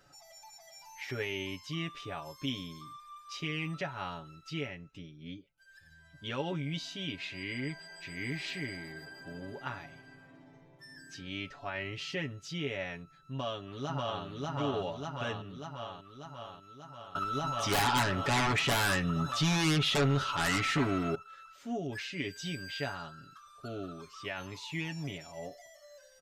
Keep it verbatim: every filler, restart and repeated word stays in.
水皆漂碧，千丈见底。游鱼细时，直视无碍。激湍甚见，猛浪若奔。夹岸高山，皆生寒树。复视镜上，互相喧邈。